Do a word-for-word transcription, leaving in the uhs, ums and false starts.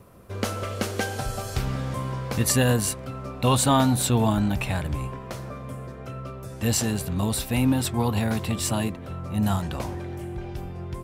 It says, Dosan Suwon Academy. This is the most famous World Heritage Site in Nando.